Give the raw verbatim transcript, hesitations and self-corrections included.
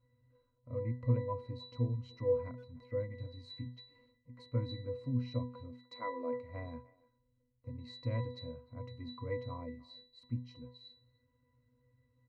only pulling off his torn straw hat and throwing it at his feet, exposing the full shock of towel-like hair. Then he stared at her out of his great eyes, speechless.